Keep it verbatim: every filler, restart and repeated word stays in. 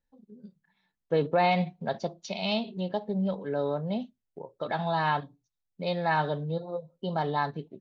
Về brand nó chặt chẽ như các thương hiệu lớn ấy của cậu đang làm, nên là gần như khi mà làm thì cũng